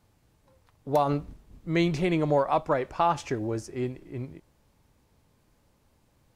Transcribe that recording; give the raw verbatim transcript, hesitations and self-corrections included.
while maintaining a more upright posture was in, in